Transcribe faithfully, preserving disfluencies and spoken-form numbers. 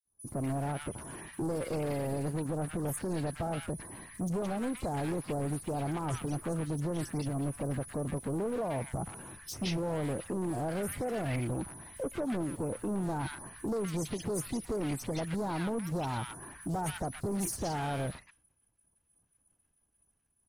camerato le, eh, le congratulazioni da parte di Giovane Italia, e quale dichiara: Malta, una cosa del genere si dobbiamo mettere d'accordo con l'Europa, ci vuole un referendum, e comunque una legge su questi temi ce l'abbiamo già, basta pensare